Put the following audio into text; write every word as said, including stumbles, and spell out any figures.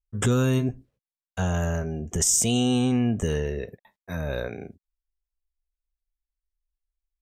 good. Um, the scene, the um,